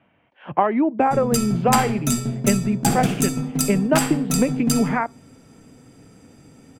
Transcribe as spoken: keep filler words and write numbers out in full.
Are you battling anxiety and depression and nothing's making you happy?